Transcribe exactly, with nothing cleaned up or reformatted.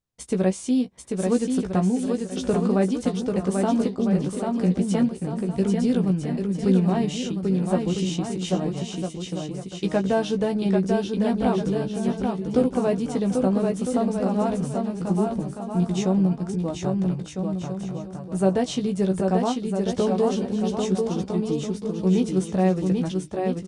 В России сводится к тому, что руководитель – это самый умный, компетентный, эрудированный, понимающий, заботящийся человек. И когда ожидания людей не оправдываются, то руководителем становится самым коварным, глупым, никчемным эксплуататором. Задача лидера такова, что он должен уметь чувствовать людей, уметь выстраивать отношения,